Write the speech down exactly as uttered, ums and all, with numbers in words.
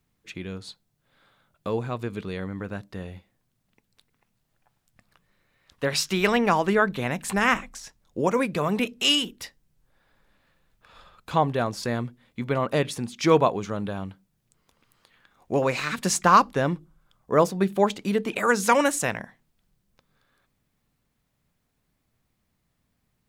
Cheetos. Oh, how vividly I remember that day. They're stealing all the organic snacks. What are we going to eat? Calm down, Sam. You've been on edge since Joebot was run down. Well, we have to stop them, or else we'll be forced to eat at the Arizona Center.